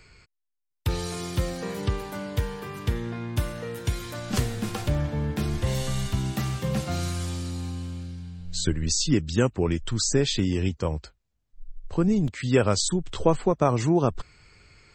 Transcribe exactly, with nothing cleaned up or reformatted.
Celui-ci est bien pour les toux sèches et irritantes. Prenez une cuillère à soupe trois fois par jour après